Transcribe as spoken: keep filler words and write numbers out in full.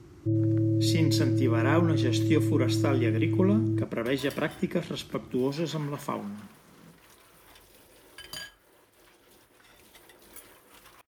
S'incentivarà una gestió forestal i agrícola que preveja pràctiques respectuoses amb la fauna.